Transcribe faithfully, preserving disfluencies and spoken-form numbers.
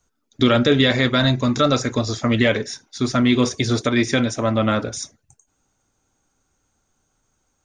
Durante el viaje van encontrándose con sus familiares, sus amigos y sus tradiciones abandonadas.